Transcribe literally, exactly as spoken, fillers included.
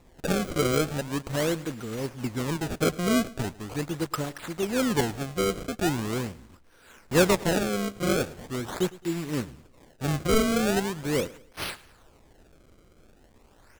The emperor had retired the girls began to stuff newspapers into the cracks of the windows of their sitting room, where the fallen earth was sifting in and burning little bricks.